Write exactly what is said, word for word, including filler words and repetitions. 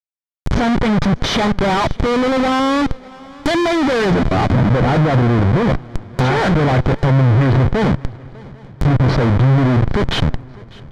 something to check out for a little while, then maybe there is a problem, but I'd rather read a book. Sure. I feel like, I mean, here's the thing. People say, do you read fiction?